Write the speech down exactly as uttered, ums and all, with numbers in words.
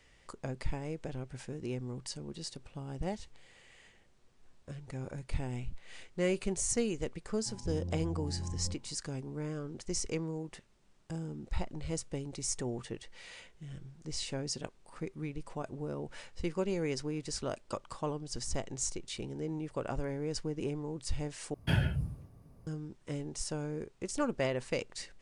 okay, but I prefer the emerald, so we'll just apply that and go okay. Now you can see that because of the angles of the stitches going round, this emerald um, pattern has been distorted. Um, this shows it up qu really quite well. So you've got areas where you just like got columns of satin stitching, and then you've got other areas where the emeralds have four. Um, and so it's not a bad effect.